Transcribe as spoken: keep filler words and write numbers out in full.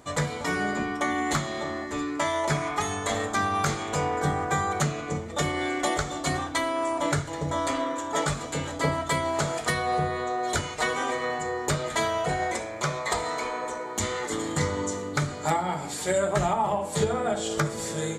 I fell off your feet.